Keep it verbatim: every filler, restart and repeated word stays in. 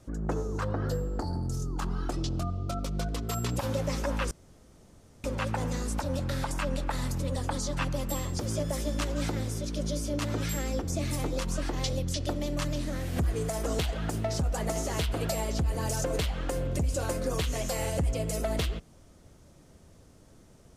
Ты